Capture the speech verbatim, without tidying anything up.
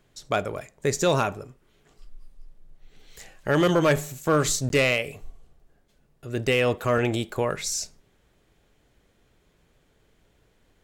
by the way. They still have them. I remember my first day of the Dale Carnegie course.